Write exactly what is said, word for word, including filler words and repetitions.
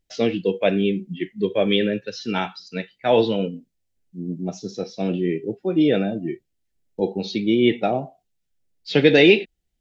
de dopamina, de dopamina entre as sinapses, né, que causam uma sensação de euforia, né, de vou conseguir e tal. Só que daí